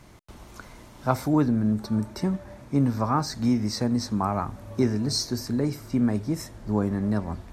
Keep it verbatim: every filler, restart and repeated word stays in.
Ɣef wudem n tmetti i nebɣa seg yidisan-is merra, idles, tutlayt, timagit d wayen-nniḍen.